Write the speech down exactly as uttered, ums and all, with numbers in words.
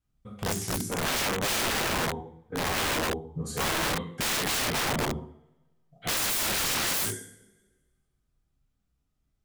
pues está el bajo, no sé,